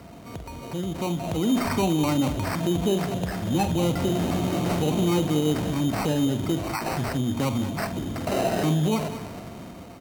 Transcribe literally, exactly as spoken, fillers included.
From three strong lineup of speakers, networkers, swapping ideas and sharing a good practice in governance. And what